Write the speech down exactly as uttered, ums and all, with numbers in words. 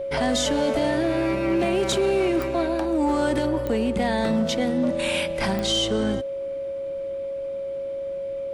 他说的每句话我都会当真，他说